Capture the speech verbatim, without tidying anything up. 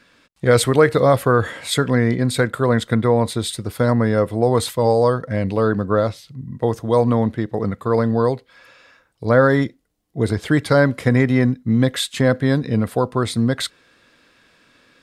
Yes, we'd like to offer certainly Inside Curling's condolences to the family of Lois Fowler and Larry McGrath, both well-known people in the curling world. Larry was a three-time Canadian mixed champion in a four-person mix.